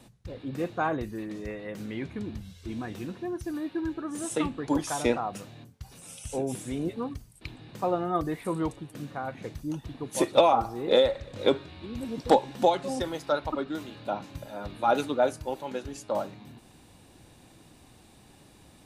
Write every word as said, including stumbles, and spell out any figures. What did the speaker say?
É, e detalhe, é meio que, imagino que deve ser meio que uma improvisação, porque o cara tava ouvindo, falando, não, deixa eu ver o que, que encaixa aqui, o que, que eu posso Se, ó, fazer. É, eu, p- pode ser uma história pra boi dormir, tá? É, vários lugares contam a mesma história.